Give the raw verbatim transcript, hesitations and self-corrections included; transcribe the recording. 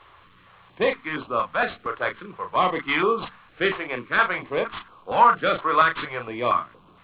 Pick is the best protection for barbecues, fishing and camping trips, or just relaxing in the yard.